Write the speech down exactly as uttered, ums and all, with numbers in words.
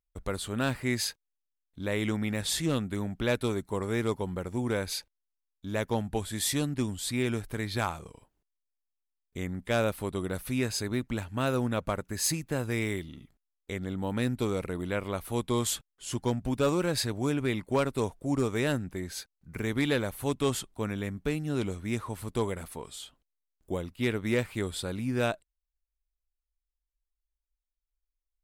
Los personajes, la iluminación de un plato de cordero con verduras, la composición de un cielo estrellado. En cada fotografía se ve plasmada una partecita de él. En el momento de revelar las fotos, su computadora se vuelve el cuarto oscuro de antes, revela las fotos con el empeño de los viejos fotógrafos. Cualquier viaje o salida